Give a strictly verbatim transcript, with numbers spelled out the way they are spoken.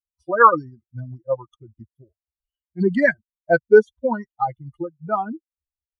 clarity than we ever could before. And again, at this point, I can click Done,